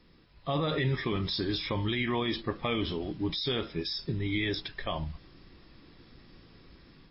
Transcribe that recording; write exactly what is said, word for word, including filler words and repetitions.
Other influences from Leroy's proposal would surface in the years to come.